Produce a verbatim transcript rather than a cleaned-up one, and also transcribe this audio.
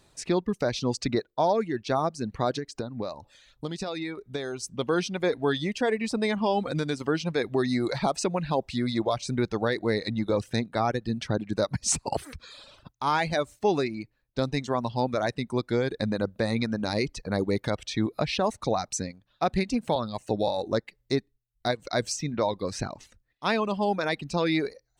skilled professionals to get all your jobs and projects done well. Let me tell you, there's the version of it where you try to do something at home, and then there's a version of it where you have someone help you, you watch them do it the right way, and you go, thank God I didn't try to do that myself. I have fully done things around the home that I think look good, and then a bang in the night, and I wake up to a shelf collapsing, a painting falling off the wall. Like it, I've I've seen it all go south. I own a home, and I can tell you,